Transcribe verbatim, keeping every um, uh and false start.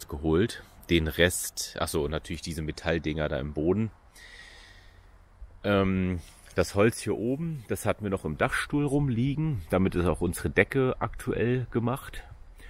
geholt. Den Rest, achso, natürlich diese Metalldinger da im Boden. Ähm, das Holz hier oben, das hatten wir noch im Dachstuhl rumliegen. Damit ist auch unsere Decke aktuell gemacht.